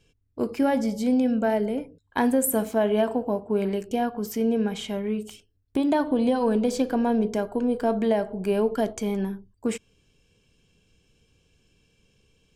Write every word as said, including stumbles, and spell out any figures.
Ukiwa jijini Mbale, anza safari yako kwa kuelekea kusini mashariki. Pinda kulia uendeshe kama mita kumi kabla ya kugeuka tena. Kush